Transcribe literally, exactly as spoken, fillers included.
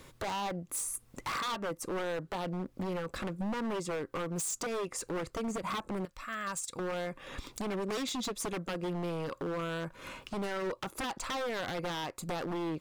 bad habits or bad, you know, kind of memories or, or mistakes or things that happened in the past, or, you know, relationships that are bugging me, or, you know, a flat tire I got that week,